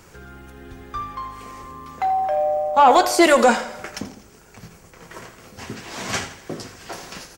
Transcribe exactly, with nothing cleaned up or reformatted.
А, вот Серега.